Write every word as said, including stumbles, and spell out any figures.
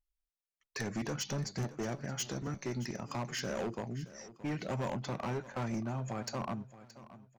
Der Widerstand der Berberstämme gegen die arabische Eroberung hielt aber unter al-Kahina weiter an.